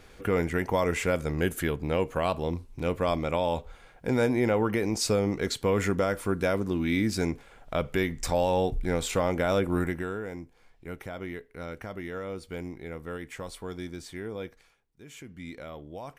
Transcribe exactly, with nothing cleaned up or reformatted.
and Drinkwater should have the midfield, no problem, no problem at all. And then, you know, we're getting some exposure back for David Luiz and a big, tall, you know, strong guy like Rudiger. And, you know, Caballero, uh, Caballero has been, you know, very trustworthy this year. Like, this should be a walk